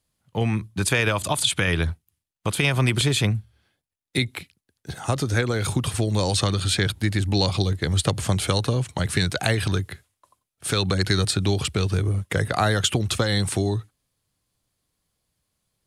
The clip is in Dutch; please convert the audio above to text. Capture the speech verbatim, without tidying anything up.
om de tweede helft af te spelen. Wat vind je van die beslissing? Ik had het heel erg goed gevonden als ze hadden gezegd... dit is belachelijk en we stappen van het veld af. Maar ik vind het eigenlijk veel beter dat ze doorgespeeld hebben. Kijk, Ajax stond twee-een voor.